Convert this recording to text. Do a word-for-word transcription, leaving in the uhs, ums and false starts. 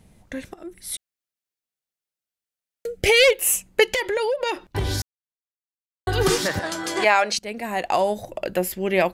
Guckt euch mal an, wie süß. Pilz mit der Blume. Ja, und ich denke halt auch, das wurde ja auch